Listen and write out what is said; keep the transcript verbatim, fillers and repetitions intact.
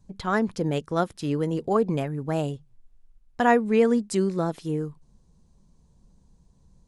time to make love to you in the ordinary way, but I really do love you.